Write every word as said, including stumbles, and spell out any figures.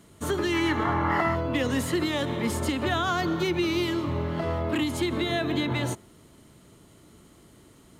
Белый свет без тебя не бил, при тебе в небес.